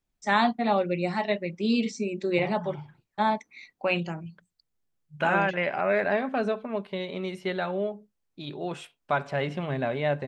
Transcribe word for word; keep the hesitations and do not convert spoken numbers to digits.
interesante, ¿la volverías a repetir si tuvieras la oportunidad? Cuéntame. A ver. Dale, a ver, a mí me pasó como que inicié la U y uff, parchadísimo de la vida.